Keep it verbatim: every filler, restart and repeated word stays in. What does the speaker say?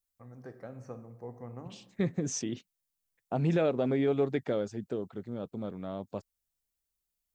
Realmente cansan un poco, ¿no? Sí, a mí la verdad me dio dolor de cabeza y todo. Creo que me va a tomar una pastilla.